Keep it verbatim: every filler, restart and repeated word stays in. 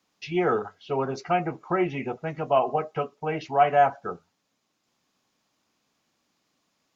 year, so it is kind of crazy to think about what took place right after.